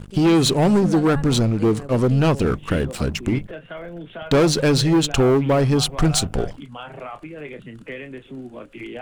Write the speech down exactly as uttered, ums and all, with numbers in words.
He is only the representative of another, cried Fledgeby. Does as he is told by his principal.